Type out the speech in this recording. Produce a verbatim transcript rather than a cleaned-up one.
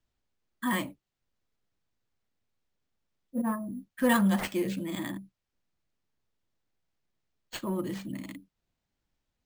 はい。フラン、フランが好きですね。そうですね。